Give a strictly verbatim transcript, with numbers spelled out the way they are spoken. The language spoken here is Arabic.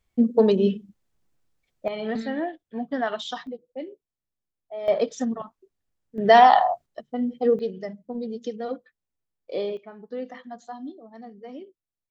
كوميدي. يعني مم. مثلا ممكن ارشح لك فيلم آه، اكس مراتي ده. فيلم حلو جدا كوميدي كده. آه، كان بطولة احمد فهمي وهنا الزاهد.